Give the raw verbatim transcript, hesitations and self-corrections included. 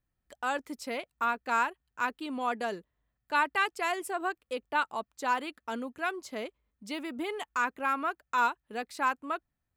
अर्थ छै आकार आकि मॉडल, काटा चालिसभक एकटा औपचारिक अनुक्रम छै जे विभिन्न आक्रामक आ रक्षात्मक